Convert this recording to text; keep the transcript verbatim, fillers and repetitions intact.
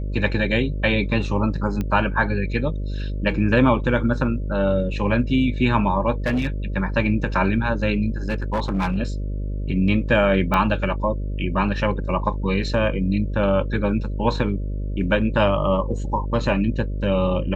كده كده جاي ايا كان شغلانتك لازم تتعلم حاجه زي كده. لكن زي ما قلت لك مثلا آه، شغلانتي فيها مهارات تانية انت محتاج ان انت تتعلمها، زي ان انت ازاي تتواصل مع الناس، ان انت يبقى عندك علاقات، يبقى عندك شبكه علاقات كويسه، ان انت تقدر ان انت تتواصل، يبقى انت آه، افقك واسع ان انت ت-